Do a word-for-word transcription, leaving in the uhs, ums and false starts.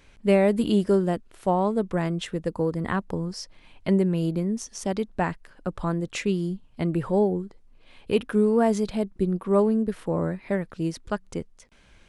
There the eagle let fall the branch with the golden apples, and the maidens set it back upon the tree, and behold, it grew as it had been growing before Heracles plucked it.